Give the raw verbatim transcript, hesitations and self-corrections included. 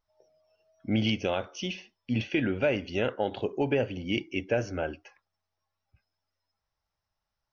Militant actif, il fait le va-et-vient entre Aubervilliers et Tazmalt.